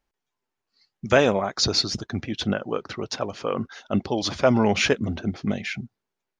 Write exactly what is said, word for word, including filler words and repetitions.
Vail accesses the computer network through a telephone and pulls ephemeral shipment information.